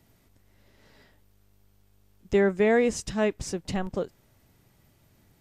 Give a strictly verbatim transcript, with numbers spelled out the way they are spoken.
There are various types of template